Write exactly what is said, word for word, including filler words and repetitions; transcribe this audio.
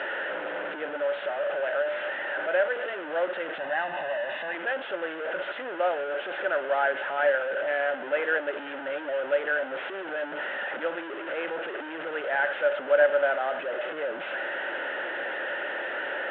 You have the North Star, Polaris, but everything rotates around Polaris, so eventually, if it's too low, it's just going to rise higher, and later in the evening or later in the season, you'll be able to easily access whatever that object is.